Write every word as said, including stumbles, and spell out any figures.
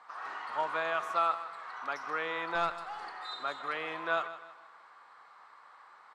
Renverse. McGreen. McGreen.